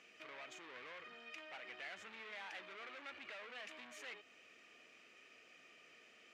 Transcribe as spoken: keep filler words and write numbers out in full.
probar su dolor. Para que te hagas una idea, el dolor de una picadura de este insecto